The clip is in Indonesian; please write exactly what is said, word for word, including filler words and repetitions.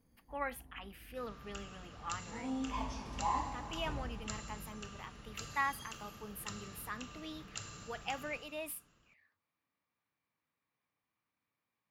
Of course, I feel really really honored. Tapi yang mau didengarkan sambil beraktivitas ataupun sambil santuy, whatever it is,